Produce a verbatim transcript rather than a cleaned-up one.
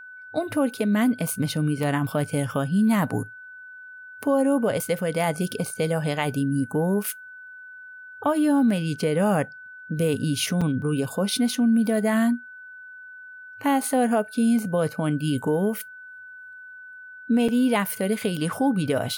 اونطور که من اسمشو میذارم خاطرخواهی نبود. پوآرو با استفاده از یک اصطلاح قدیمی گفت: آیا مری جرارد به ایشون روی خوش نشون میدادن؟ پس سار هاپکینز با تندی گفت: مری رفتار خیلی خوبی داشت.